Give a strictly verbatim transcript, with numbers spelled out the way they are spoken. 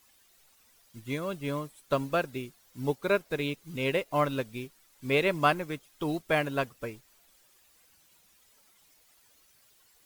ਜਿਉਂ-ਜਿਉਂ ਸਤੰਬਰ ਦੀ ਮੁਕਰਰ ਤਰੀਕ ਨੇੜੇ ਆਉਣ ਲੱਗੀ, ਮੇਰੇ ਮਨ ਵਿਚ ਧੂਹ ਪੈਣ ਲੱਗ ਪਈ.